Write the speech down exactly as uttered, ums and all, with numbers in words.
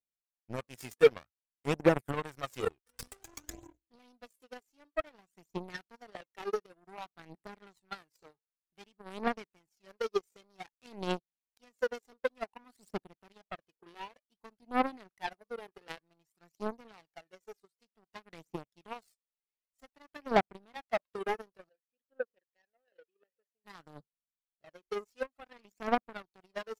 Notisistema. Edgar Flores Maciel. La investigación por el asesinato del alcalde de Uruapan, Carlos Manso, derivó en la detención de Yesenia N., quien se desempeñó como su secretaria particular y continuaba en el cargo durante la administración de la alcaldesa sustituta Grecia Quirós. Se trata de la primera captura dentro del círculo cercano del edil asesinado. La detención fue realizada por autoridades